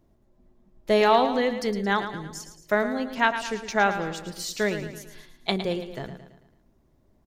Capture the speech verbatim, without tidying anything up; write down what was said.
They all lived in mountains, firmly captured travelers with strings, and ate them.